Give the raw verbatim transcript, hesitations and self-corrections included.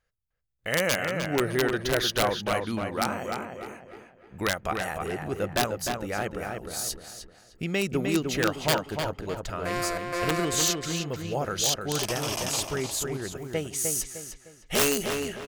And we're here to test out my new ride, Grandpa added with a bounce at the eyebrows. He made the wheelchair honk a couple of times, and a little stream of water squirted out and sprayed Sawyer in the face. Hey, hey,